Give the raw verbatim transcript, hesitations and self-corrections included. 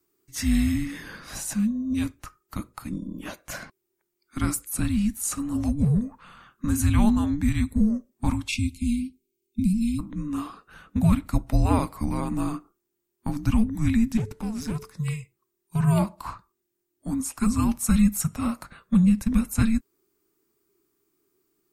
Все нет как нет. Расцарится на лугу, на зеленом берегу ручейки. Видно, горько плакала она. Вдруг глядит, ползет к ней рак. Он сказал царице так: мне тебя, царица,